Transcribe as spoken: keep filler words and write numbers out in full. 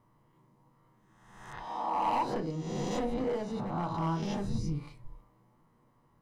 Außerdem beschäftigte er sich mit mechanischer Physik.